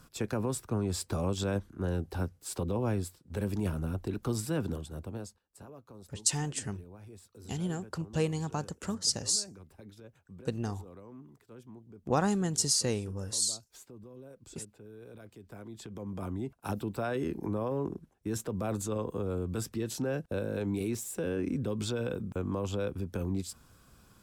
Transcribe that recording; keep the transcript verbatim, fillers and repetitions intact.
Ciekawostką jest to, że ta stodoła jest drewniana tylko z zewnątrz, natomiast cała konstrukcja tantrum and, you know, complaining about the process. But no. What I meant to say was, w stodole przed rakietami czy bombami, a tutaj, no, jest to bardzo e, bezpieczne e, miejsce i dobrze może wypełnić